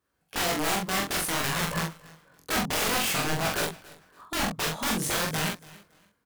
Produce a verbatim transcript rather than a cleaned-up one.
کہ اللہ واپس آ رہا تھا تو بڑا شور ہو گئی اور بہت زیادہ